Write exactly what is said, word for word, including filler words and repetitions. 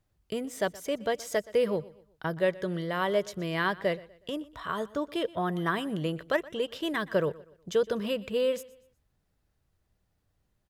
इन सबसे बच सकते हो अगर तुम लालच में आकर इन फालतू के ऑनलाइन लिंक पर क्लिक ही न करो जो तुम्हें ढेर